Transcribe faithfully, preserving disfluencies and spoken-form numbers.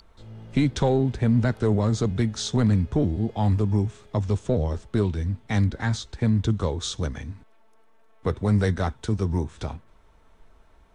He told him that there was a big swimming pool on the roof of the fourth building and asked him to go swimming. But when they got to the rooftop,